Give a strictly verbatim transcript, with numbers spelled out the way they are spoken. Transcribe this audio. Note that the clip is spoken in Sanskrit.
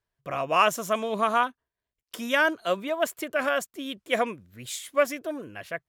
प्रवाससमूहः कियान् अव्यवस्थितः अस्ति इत्यहं विश्वसितुं न शक्नोमि।